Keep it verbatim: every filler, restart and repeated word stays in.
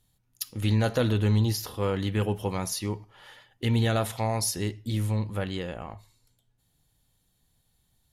Ville natale de deux ministres libéraux provinciaux, Émilien Lafrance et Yvon Vallière.